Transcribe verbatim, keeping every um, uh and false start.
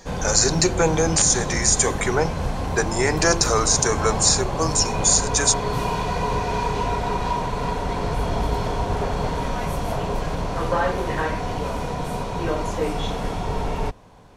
As independent studies document, the Neanderthals developed simple tools such as arriving at Field Station.